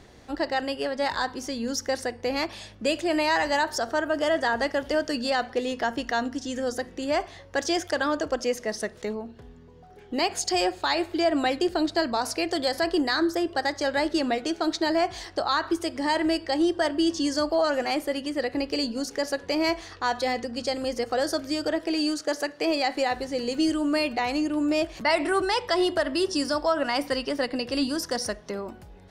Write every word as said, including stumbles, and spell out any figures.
पंखा करने के बजाय आप इसे यूज़ कर सकते हैं। देख लेना यार, अगर आप सफ़र वगैरह ज़्यादा करते हो तो ये आपके लिए काफ़ी काम की चीज़ हो सकती है। परचेज़ करना हो तो परचेज़ कर सकते हो। नेक्स्ट है five layer multi functional basket. तो जैसा कि नाम से ही पता चल रहा है कि ये मल्टी फंक्शनल है, तो आप इसे घर में कहीं पर भी चीज़ों को ऑर्गेनाइज तरीके से रखने के लिए यूज़ कर सकते हैं। आप चाहे तो किचन में इसे फलों सब्जियों को रख के लिए यूज़ कर सकते हैं, या फिर आप इसे लिविंग रूम में, डाइनिंग रूम में, बेडरूम में, कहीं पर भी चीज़ों को ऑर्गेनाइज तरीके से रखने के लिए यूज़ कर सकते हो।